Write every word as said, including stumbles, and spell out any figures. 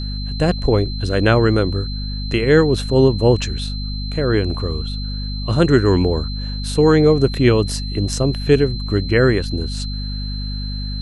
At that point, as I now remember, the air was full of vultures, carrion crows, a hundred or more, soaring over the fields in some fit of gregariousness.